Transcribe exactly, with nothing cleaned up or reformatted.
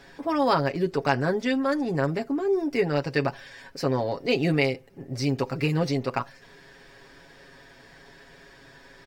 フォロワーがいるとか、何十万人、何百万人っていうのは、例えば、そのね、有名人とか芸能人とか、